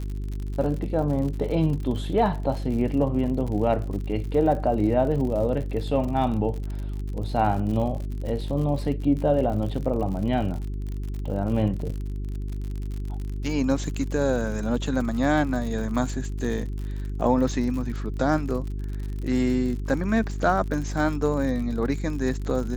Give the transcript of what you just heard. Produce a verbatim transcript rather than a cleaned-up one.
prácticamente entusiasta seguirlos viendo jugar, porque es que la calidad de jugadores que son ambos, o sea, no, eso no se quita de la noche para la mañana, realmente. Sí, no se quita de la noche a la mañana, y además este aún lo seguimos disfrutando. Y también me estaba pensando en el origen de esto, de